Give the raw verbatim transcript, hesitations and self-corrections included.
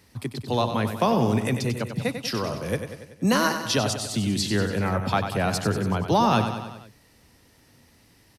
I get to pull out my phone and take a picture of it, not just to use here in our podcast or in my blog,